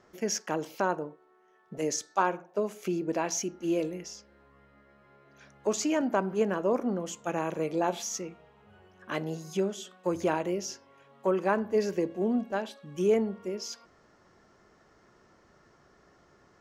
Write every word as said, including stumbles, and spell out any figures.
veces calzado de esparto, fibras y pieles. Cosían también adornos para arreglarse, anillos, collares, colgantes de puntas, dientes,